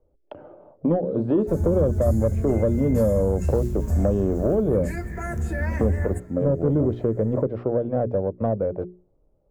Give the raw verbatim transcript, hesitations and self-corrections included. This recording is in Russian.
Ну, здесь история там вообще увольнения против моей воли. Против моей ну, воли. Ты любишь человека, не хочешь увольнять, а вот надо это.